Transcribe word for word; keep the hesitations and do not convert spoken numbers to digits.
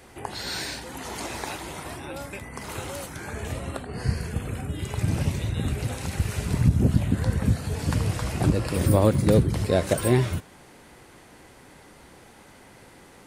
देखिए बहुत लोग क्या कर रहे हैं।